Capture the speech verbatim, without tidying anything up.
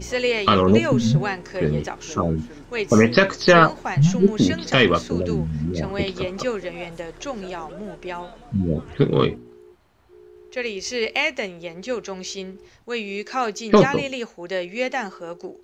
以色列有六十万棵椰枣树，为此减缓树木生长速度成为研究人员的重要目标。这里是 Eden 研究中心，位于靠近加利利湖的约旦河谷。